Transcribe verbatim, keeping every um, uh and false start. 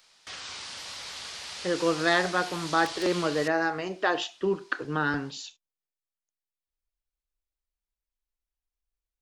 El govern va combatre moderadament als turcmans.